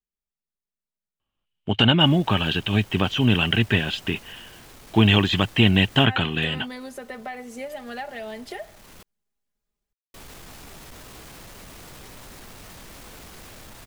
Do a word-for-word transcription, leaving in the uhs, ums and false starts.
Mutta nämä muukalaiset ohittivat Sunilan ripeästi, kuin he olisivat tienneet tarkalleen.